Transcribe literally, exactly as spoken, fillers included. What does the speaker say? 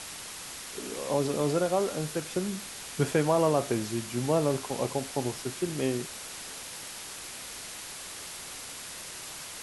En, en général, Inception me fait mal à la tête. J'ai du mal à, le com- à comprendre ce film et